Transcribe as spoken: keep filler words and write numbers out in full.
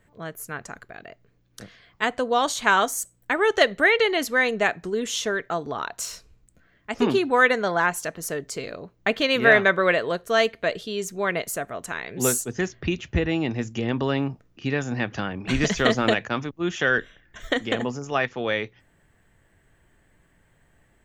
let's not talk about it. Yeah. At the Walsh house, I wrote that Brandon is wearing that blue shirt a lot. I think hmm. he wore it in the last episode too. I can't even yeah. remember what it looked like, but he's worn it several times. Look, with his peach pitting and his gambling, he doesn't have time. He just throws on that comfy blue shirt, gambles his life away.